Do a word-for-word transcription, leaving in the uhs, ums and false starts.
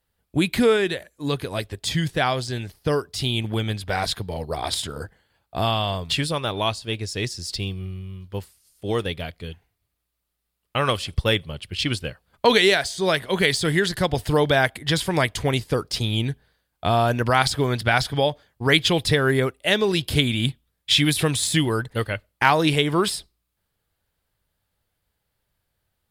We could look at like the two thousand thirteen women's basketball roster. Um, she was on that Las Vegas Aces team before they got good. I don't know if she played much, but she was there. Okay, yeah. So like, okay, so here's a couple throwback just from like twenty thirteen. Uh, Nebraska women's basketball. Rachel Terriot, Emily Cady. She was from Seward. Okay. Allie Havers.